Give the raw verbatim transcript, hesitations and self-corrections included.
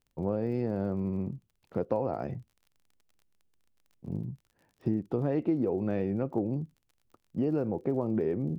mới um, khởi tố lại. Ừ. Thì tôi thấy cái vụ này nó cũng dấy lên một cái quan điểm